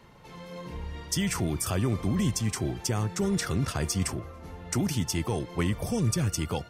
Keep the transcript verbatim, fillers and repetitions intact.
基础采用独立基础加装承台基础，主体结构为框架结构，